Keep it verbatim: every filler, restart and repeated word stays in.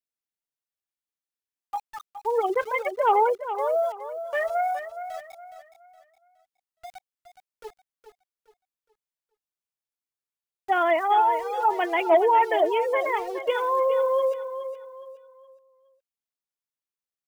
Rồi sắp đến rồi. Trời ơi, sao mình lại ngủ qua được như thế này chứ?